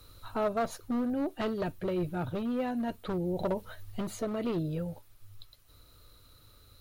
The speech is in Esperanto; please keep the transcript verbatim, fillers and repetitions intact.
Havas unu el la plej varia naturo en Somalio.